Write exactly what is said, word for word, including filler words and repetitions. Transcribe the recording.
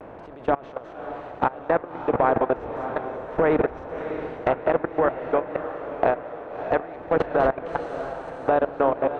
T B Joshua, I never read the Bible. This is the greatest. And everywhere I go, uh, every question that I let him know.